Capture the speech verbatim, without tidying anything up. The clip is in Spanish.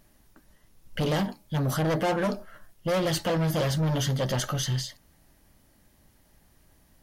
Pilar, la mujer de Pablo, lee las palmas de las manos entre otras cosas.